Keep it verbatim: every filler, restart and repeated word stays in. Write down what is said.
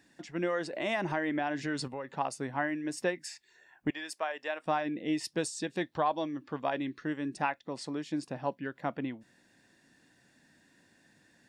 Entrepreneurs and hiring managers avoid costly hiring mistakes. We do this by identifying a specific problem and providing proven tactical solutions to help your company.